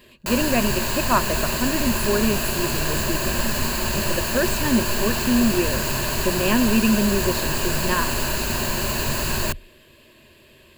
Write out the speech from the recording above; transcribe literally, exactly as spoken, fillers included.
getting ready to kick off its one hundred fortieth season this weekend. And for the first time in fourteen years, the man leading the musicians is not